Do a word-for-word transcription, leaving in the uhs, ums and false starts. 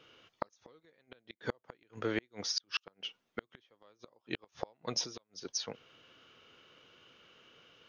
Als Folge ändern die Körper ihren Bewegungszustand, möglicherweise auch ihre Form und Zusammensetzung.